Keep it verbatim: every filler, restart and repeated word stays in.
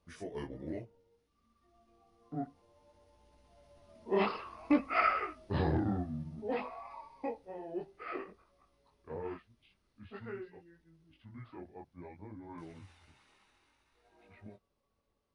Ich war albern, oder? Ja, ich, ich tu nichts auf, ich tu nichts auf Abwehr, ne? Ja, ja. Ich, ich mach.